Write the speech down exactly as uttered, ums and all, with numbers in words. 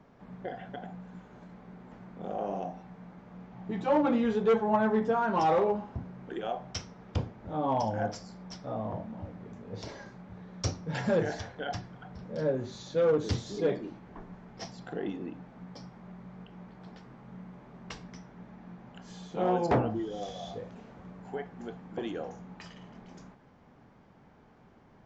Oh. You told me to use a different one every time, Otto. Yeah. Oh. That's. Oh my goodness. That is, that is so it's sick. Crazy. It's crazy. So uh, it's gonna be uh, sick. Quick with video.